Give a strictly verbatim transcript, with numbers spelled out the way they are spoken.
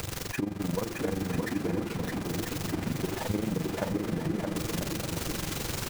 Children work learning and children work.